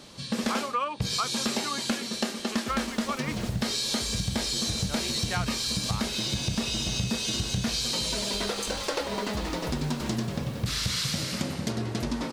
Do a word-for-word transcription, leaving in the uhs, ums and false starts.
I don't know. I've been doing things to try to be funny. No need to shout it, Spock.